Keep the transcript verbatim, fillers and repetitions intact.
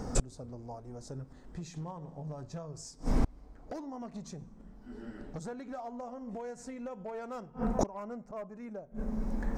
sallallahu aleyhi ve sellem pişman olacağız. Olmamak için özellikle Allah'ın boyasıyla boyanan, Kur'an'ın tabiriyle